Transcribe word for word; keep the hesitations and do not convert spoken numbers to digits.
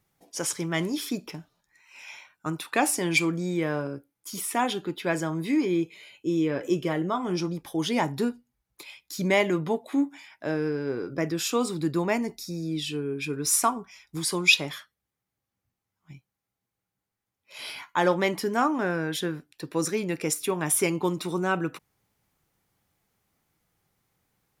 Ça serait magnifique. En tout cas, c'est un joli euh, tissage que tu as en vue et, et euh, également un joli projet à deux qui mêle beaucoup euh, bah, de choses ou de domaines qui, je, je le sens, vous sont chers. Oui. Alors maintenant, euh, je te poserai une question assez incontournable pour